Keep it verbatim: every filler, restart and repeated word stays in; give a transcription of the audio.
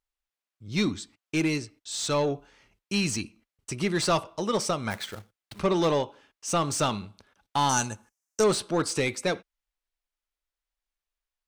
use. It is so easy to give yourself a little something extra, to put a little some some on those sports stakes that